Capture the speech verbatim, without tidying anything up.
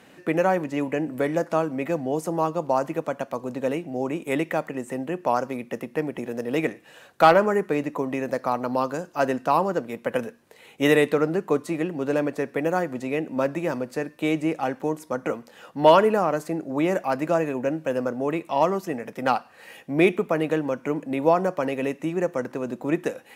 பினராயி விஜயுடன் வெள்ளத்தால் மிக மோசமாக பாதிக்கப்பட்ட பகுதிகளை மோடி ஹெலிகாப்டரில் சென்று பார்வையிட்டு திட்டமிட்டிருந்த நிலையில் கனமழை பெய்து கொண்டிருந்த காரணமாக அதில் தாமதம் ஏற்பட்டது. இதனைத் தொடர்ந்து கொச்சியில் முதலமைச்சர் பினராயி விஜயன், மத்திய அமைச்சர் கே ஜே அல்போன்ஸ் மற்றும் மாநில அரசின் உயர் அதிகாரிகளுடன் பிரதமர் மோடி ஆலோசனை நடத்தினார். மீட்பு பணிகள் மற்றும் நிவாரணப் பணிகளை தீவிரப்படுத்துவது குறித்து